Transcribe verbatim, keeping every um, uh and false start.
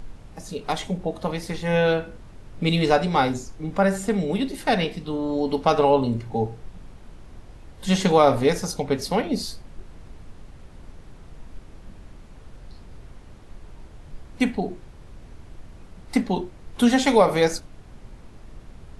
Assim, acho que um pouco talvez seja minimizar demais. Me parece ser muito diferente do, do padrão olímpico. Tu já chegou a ver essas competições? Tipo, tipo, tu já chegou a ver as...